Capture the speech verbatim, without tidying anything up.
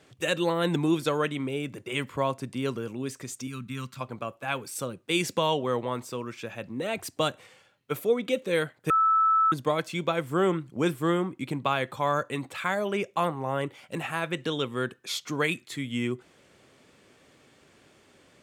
deadline, the moves already made, the David Peralta deal, the Luis Castillo deal, talking about that with Sully Baseball, where Juan Soto should head next. But before we get there, the is brought to you by Vroom. With Vroom, you can buy a car entirely online and have it delivered straight to you.